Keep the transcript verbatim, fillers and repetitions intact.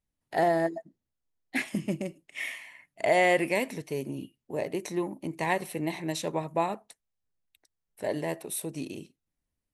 آآ آآ رجعت له تاني وقالت له: "أنت عارف إن إحنا شبه بعض؟" فقال لها: "تقصدي إيه؟"